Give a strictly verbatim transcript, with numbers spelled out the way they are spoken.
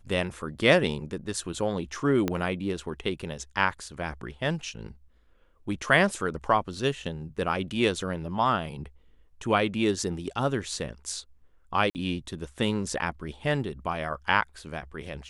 then forgetting that this was only true when ideas were taken as acts of apprehension, we transfer the proposition that ideas are in the mind to ideas in the other sense, that is to the things apprehended by our acts of apprehension.